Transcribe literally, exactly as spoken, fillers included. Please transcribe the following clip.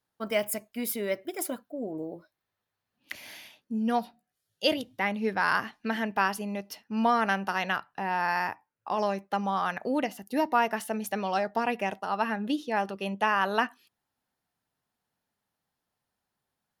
kun tiedät, sä kysyy, että mitä sulle kuuluu? No, erittäin hyvää. Mähän pääsin nyt maanantaina ää, aloittamaan uudessa työpaikassa, mistä me ollaan jo pari kertaa vähän vihjailtukin täällä.